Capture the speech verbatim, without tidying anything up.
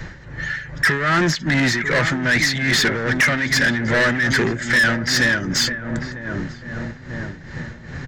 Quran's music often makes use of electronics and environmental found sounds.